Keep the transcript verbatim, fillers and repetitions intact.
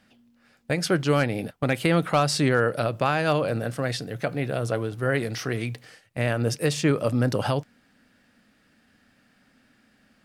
Thanks for joining. When I came across your uh, bio and the information that your company does, I was very intrigued. And this issue of mental health